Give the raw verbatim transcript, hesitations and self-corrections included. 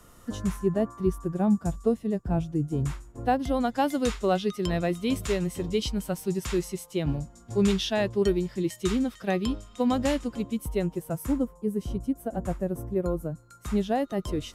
съедать триста грамм картофеля каждый день. Также он оказывает положительное воздействие на сердечно-сосудистую систему, уменьшает уровень холестерина в крови, помогает укрепить стенки сосудов и защититься от атеросклероза, снижает отечность.